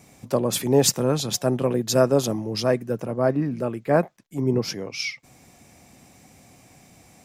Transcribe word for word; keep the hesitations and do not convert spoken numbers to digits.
Totes les finestres estan realitzades amb mosaic de treball delicat i minuciós.